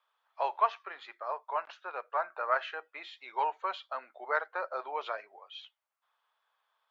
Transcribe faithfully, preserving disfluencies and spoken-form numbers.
El cos principal consta de planta baixa, pis i golfes amb coberta a dues aigües.